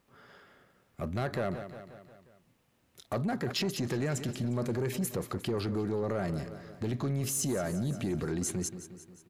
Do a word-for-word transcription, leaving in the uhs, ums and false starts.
Однако, однако, к чести итальянских кинематографистов, как я уже говорил ранее, далеко не все они перебрались на